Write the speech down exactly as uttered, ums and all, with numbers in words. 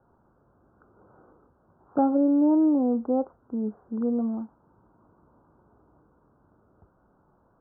современные детские фильмы